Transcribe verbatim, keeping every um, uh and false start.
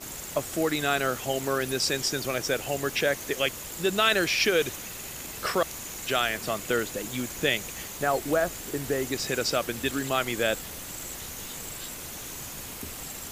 a forty-niner homer in this instance when I said homer check. They, like, the Niners should crush the Giants on Thursday, you'd think. Now, Wes in Vegas hit us up and did remind me that